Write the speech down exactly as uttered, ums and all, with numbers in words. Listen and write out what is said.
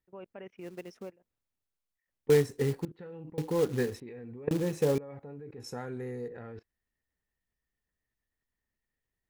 algo parecido en Venezuela. Pues he escuchado un poco de, sí, el duende se habla bastante que sale a